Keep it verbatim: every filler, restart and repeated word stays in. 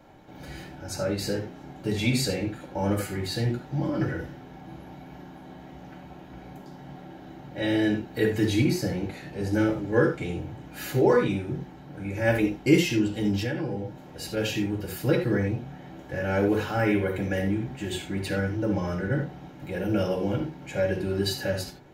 That's how you set the G-Sync on a FreeSync monitor. And if the G-Sync is not working for you, or you're having issues in general, especially with the flickering, then I would highly recommend you just return the monitor, get another one, try to do this test